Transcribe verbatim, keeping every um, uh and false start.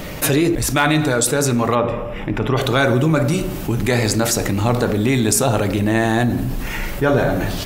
فريد اسمعني انت يا استاذ، المره دي انت تروح تغير هدومك دي وتجهز نفسك النهارده بالليل لسهره جنان. يلا يا امال.